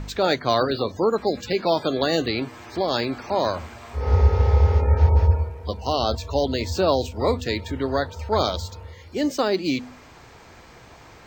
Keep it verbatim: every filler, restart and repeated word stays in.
Skycar is a vertical takeoff and landing flying car. The pods, called nacelles, rotate to direct thrust. Inside each